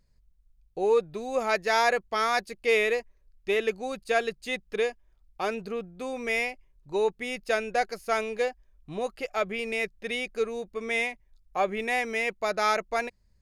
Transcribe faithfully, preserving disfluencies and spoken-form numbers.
ओ दू हजार पाँच केर तेलुगु चलचित्र अन्ध्रुदुमे गोपीचन्दक सङ्ग मुख्य अभिनेत्रीक रूपमे अभिनयमे पदार्पण।